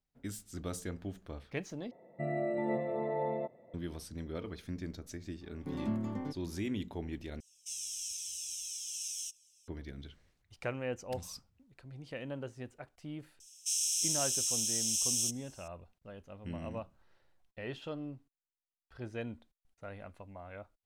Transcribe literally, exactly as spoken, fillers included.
ist Sebastian Puffpaff. Kennst du nicht? Irgendwie was zu dem gehört, aber ich finde den tatsächlich irgendwie so semi-komödiantisch. Komödiantisch. Ich kann mir jetzt auch, ich kann mich nicht erinnern, dass ich jetzt aktiv Inhalte von dem konsumiert habe. Sag ich jetzt einfach mal, mhm. aber er ist schon präsent, sage ich einfach mal, ja.